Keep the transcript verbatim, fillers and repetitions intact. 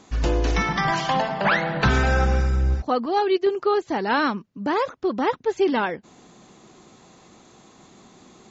خوږو اوریدونکو سلام. برق په برق پسې لاړ.